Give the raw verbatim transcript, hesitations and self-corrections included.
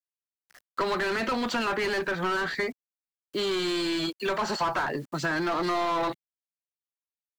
como que me meto mucho en la piel del personaje y lo paso fatal. O sea, no, no,